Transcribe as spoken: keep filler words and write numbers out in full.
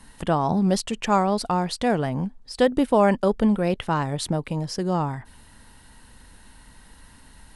Vidal, Mister Charles R. Sterling, stood before an open grate fire smoking a cigar.